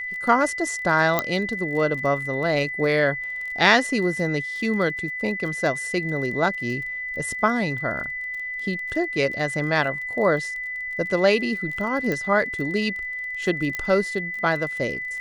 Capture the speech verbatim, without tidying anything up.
He crossed a stile into the wood above the lake where, as he was in the humor to think himself signally lucky, espying her, he took it as a matter of course that the lady who taught his heart to leap should be posted by the fates.